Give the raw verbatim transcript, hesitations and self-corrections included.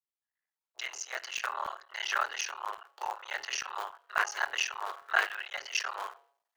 جنسیت شما، نژاد شما، قومیت شما، مذهب شما، معلولیت شما.